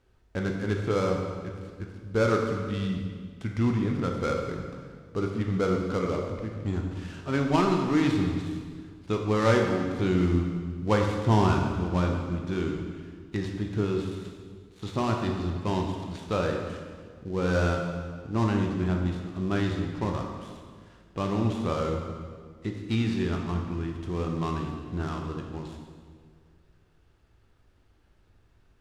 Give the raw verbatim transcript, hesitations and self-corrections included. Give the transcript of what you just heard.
And, it, and it's, uh, it's, it's better to be, to do the internet fasting, but it's even better to cut it out completely. Yeah. I mean, one of the reasons that we're able to waste time the way that we do is because society has advanced to the stage where not only do we have these amazing products, but also it's easier, I believe, to earn money now than it was